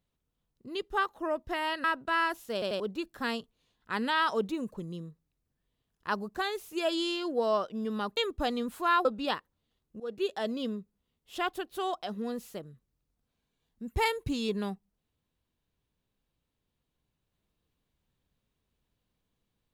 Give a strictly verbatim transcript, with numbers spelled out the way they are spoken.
Nnipa koro pɛ na ba sɛ ɔdi kan anaa ɔdi nkonim. Agokansie yi wɔ nnwumakuo ne mpanimfoɔ ahoroɔ bi a wɔdi anim hwɛ toto ho nsɛm. Mpɛn pii no,